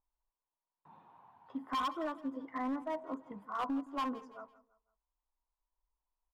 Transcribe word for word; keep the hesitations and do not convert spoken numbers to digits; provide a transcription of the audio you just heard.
Die Farben lassen sich einerseits aus den Farben des Landes ab.